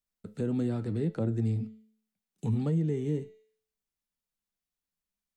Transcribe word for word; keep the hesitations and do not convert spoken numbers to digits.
பெருமையாகவே கருதினேன். உண்மையிலேயே